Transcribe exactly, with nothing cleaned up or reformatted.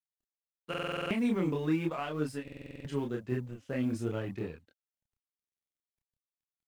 I can't even believe I was the individual that did the things that I did.